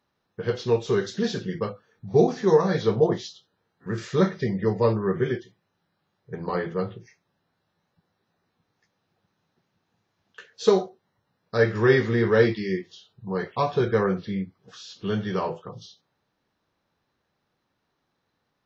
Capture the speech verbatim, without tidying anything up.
perhaps not so explicitly, but both your eyes are moist, reflecting your vulnerability and my advantage. So I gravely radiate my utter guarantee of splendid outcomes.